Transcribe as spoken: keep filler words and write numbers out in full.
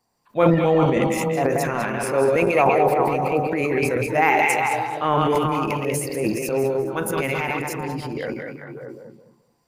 one moment at a time. So thank y'all for being co-creators of that um, with me in this space. So once again, happy to be here.